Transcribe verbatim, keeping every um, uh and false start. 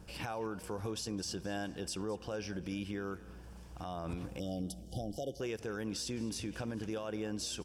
Howard, for hosting this event. It's a real pleasure to be here. Um, and parenthetically, if there are any students who come into the audience